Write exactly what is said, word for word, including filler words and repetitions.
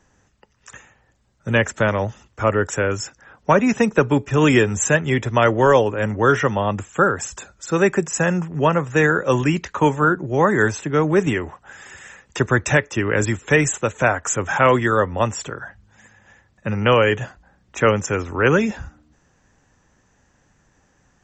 The next panel, Padraig says, "Why do you think the Bupilians sent you to my world and Werjamond first? So they could send one of their elite covert warriors to go with you, to protect you as you face the facts of how you're a monster." And annoyed, Chowan says, "Really?"